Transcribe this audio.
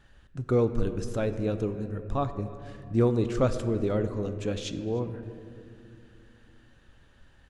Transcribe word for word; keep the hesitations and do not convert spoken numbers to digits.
The girl put it beside the other in her pocket, the only trustworthy article of dress she wore.